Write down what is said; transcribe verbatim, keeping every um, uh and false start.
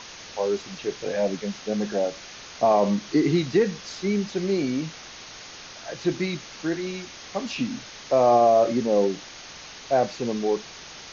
partisanship they have against Democrats. Um, it, he did seem to me to be pretty punchy, uh, you know, absent a more